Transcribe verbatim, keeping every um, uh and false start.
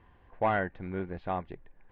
required to move this object.